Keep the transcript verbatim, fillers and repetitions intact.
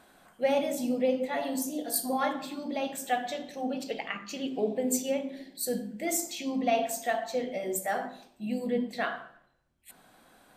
Where is urethra? You see a small tube-like structure through which it actually opens here. So this tube-like structure is the urethra.